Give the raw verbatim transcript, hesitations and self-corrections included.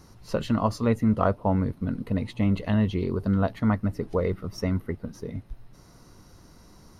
Such an oscillating dipole movement can exchange energy with an electromagnetic wave of same frequency.